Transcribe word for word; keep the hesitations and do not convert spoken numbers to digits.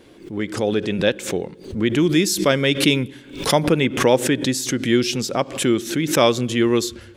We call it in that form. We do this by making company profit distributions up to three thousand euros